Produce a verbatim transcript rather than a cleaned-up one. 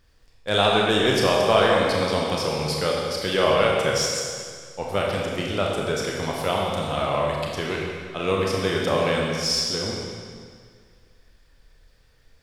Eller hade det blivit så att varje gång som en sån person ska, ska göra ett test och verkligen inte vill att det ska komma fram att den här har mycket tur, hade det då liksom blivit av ren slump?